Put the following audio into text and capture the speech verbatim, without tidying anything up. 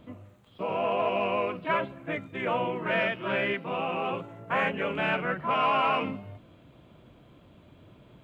So just pick the old red label and you'll never come